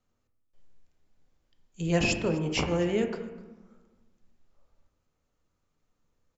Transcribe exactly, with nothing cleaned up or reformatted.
Я что, не человек?